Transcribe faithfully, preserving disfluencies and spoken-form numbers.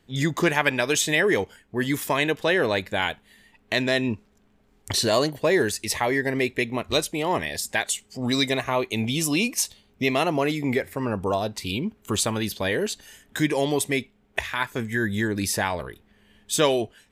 you could have another scenario where you find a player like that, and then selling players is how you're going to make big money. Let's be honest. That's really going to how in these leagues, the amount of money you can get from an abroad team for some of these players could almost make half of your yearly salary. So